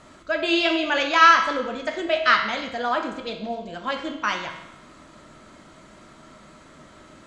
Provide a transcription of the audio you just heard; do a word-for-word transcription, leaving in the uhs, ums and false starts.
ก็ดียังมีมารยาทสรุปวันนี้จะขึ้นไปอัดไหมหรือจะรอให้ถึงสิบเอ็ดโมงถึงจะค่อยขึ้นไปอ่ะ